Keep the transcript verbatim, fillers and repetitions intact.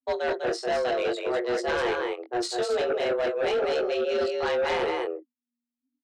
Their facilities were designed, assuming they would mainly be used by men.